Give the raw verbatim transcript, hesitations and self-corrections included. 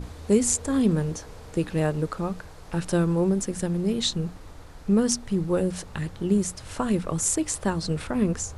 "This diamond," declared Lecoq, after a moment's examination, "must be worth at least five or six thousand francs."